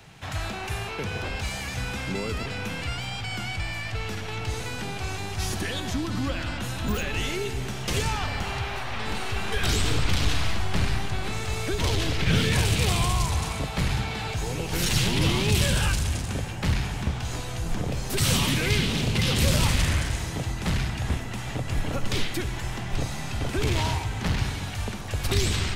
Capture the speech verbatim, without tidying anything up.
Stand to the ground. Ready? Go!